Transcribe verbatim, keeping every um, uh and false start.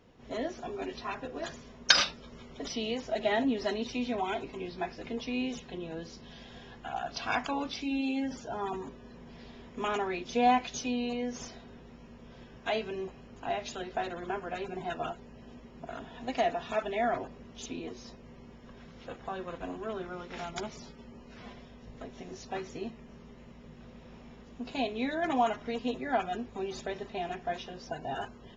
is I'm going to top it with the cheese. Again, use any cheese you want. You can use Mexican cheese. You can use uh, taco cheese, um, Monterey Jack cheese. I even, I actually, if I had remembered, I even have a, uh, I think I have a habanero cheese. That probably would have been really, really good on this. Like things spicy. Okay, and you're going to want to preheat your oven when you sprayed the pan. I probably should have said that.